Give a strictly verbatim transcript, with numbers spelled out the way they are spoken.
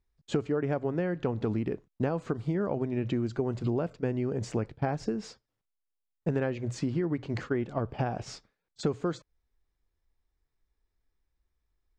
So if you already have one there, don't delete it. Now from here, all we need to do is go into the left menu and select passes. And then as you can see here, we can create our pass. So first,